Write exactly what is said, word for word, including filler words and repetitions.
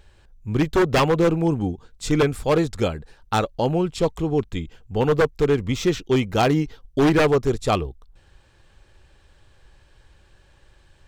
মৃত দামোদর মুর্মু ছিলেন forest guard আর অমল চক্রবর্তী বনদপ্তরের বিশেষ ওই গাড়ি ঐরাবতের চালক